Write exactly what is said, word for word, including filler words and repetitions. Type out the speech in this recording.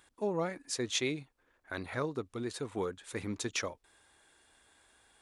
"All right," said she, and held a billet of wood for him to chop.